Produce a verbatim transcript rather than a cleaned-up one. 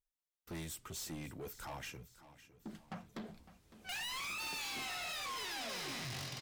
Please proceed with caution.